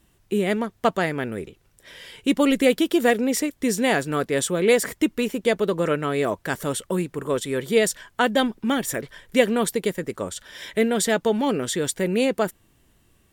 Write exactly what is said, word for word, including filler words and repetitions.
Η Έμα Παπαεμμανουήλ. Η πολιτιακή κυβέρνηση της Νέας Νότιας Ουαλίας χτυπήθηκε από τον κορονοϊό, καθώς ο Υπουργός Γεωργίας Άνταμ Μάρσελ διαγνώστηκε θετικός, ενώ σε απομόνωση ως στενή επαφή